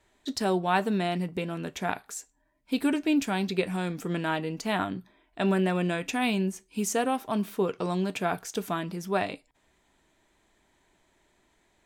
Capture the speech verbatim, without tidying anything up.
to tell why the man had been on the tracks. He could have been trying to get home from a night in town, and when there were no trains, he set off on foot along the tracks to find his way.